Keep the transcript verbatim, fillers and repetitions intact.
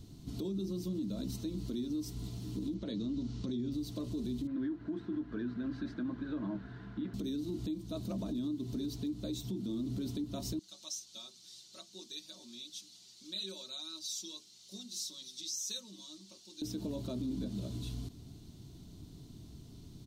Todas as unidades têm empresas empregando presos para poder diminuir o custo do preso dentro do sistema prisional. E preso tem que estar trabalhando, o preso tem que estar estudando, o preso tem que estar sendo capacitado para poder realmente melhorar as suas condições de ser humano para poder ser colocado em liberdade.